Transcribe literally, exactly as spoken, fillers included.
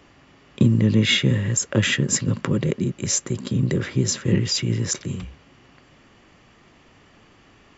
Indonesia has assured Singapore that IT is taking the haze very seriously